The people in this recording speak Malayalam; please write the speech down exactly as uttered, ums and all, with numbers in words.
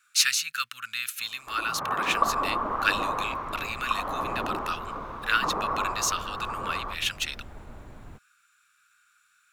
ശശി കപൂറിന്റെ ഫിലിം വാലാസ് പ്രൊഡക്ഷൻസിന്റെ കല്യൂഗിൽ റീമ ലഗൂവിന്റെ ഭർത്താവും രാജ് ബബ്ബറിന്റെ സഹോദരനുമായി വേഷം ചെയ്തു.